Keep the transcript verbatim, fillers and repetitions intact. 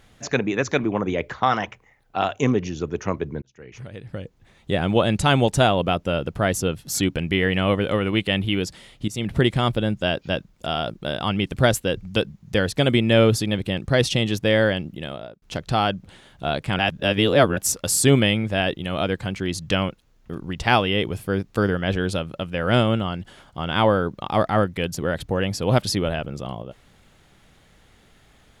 That's going to be that's going to be one of the iconic uh, images of the Trump administration. Right, right. Yeah, and, and time will tell about the, the price of soup and beer. You know, over over the weekend, he was he seemed pretty confident that that uh, on Meet the Press that, that there's going to be no significant price changes there. And you know, uh, Chuck Todd uh, kind of uh, the Everett's assuming that you know other countries don't retaliate with fur- further measures of, of their own on on our, our our goods that we're exporting. So we'll have to see what happens on all of that.